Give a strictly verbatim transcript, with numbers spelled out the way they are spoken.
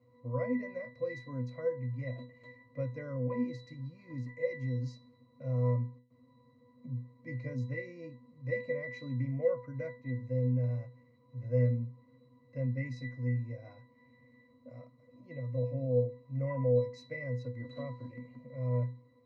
right in that place where it's hard to get. But there are ways to use edges um, because they they can actually be more productive than uh, than than basically uh, uh, you know, the whole normal expanse of your property. Uh,